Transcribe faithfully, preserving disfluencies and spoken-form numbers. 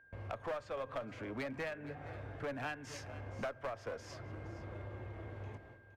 across our country. We intend to enhance that process.